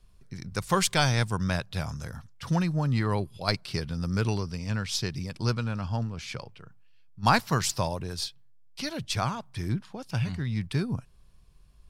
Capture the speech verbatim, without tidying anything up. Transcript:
The first guy I ever met down there, twenty-one-year-old white kid in the middle of the inner city living in a homeless shelter. My first thought is, get a job, dude. What the heck mm. are you doing?